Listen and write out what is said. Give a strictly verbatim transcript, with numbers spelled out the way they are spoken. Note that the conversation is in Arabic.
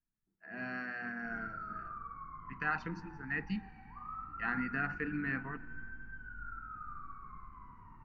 آه بتاع شمس الزناتي. يعني ده فيلم برضه.